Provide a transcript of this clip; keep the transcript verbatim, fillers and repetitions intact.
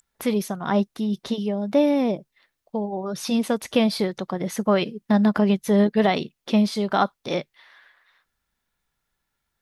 つりその アイティー 企業で、こう、新卒研修とかですごいななかげつぐらい研修があって、